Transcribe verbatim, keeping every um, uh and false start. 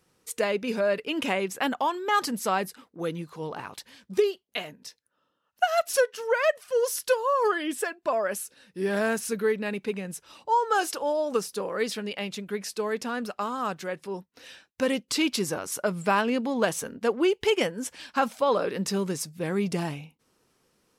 Stay be heard in caves and on mountainsides when you call out. The end. That's a dreadful story, said Boris. Yes, agreed Nanny Piggins. Almost all the stories from the ancient Greek story times are dreadful. But it teaches us a valuable lesson that we Piggins have followed until this very day.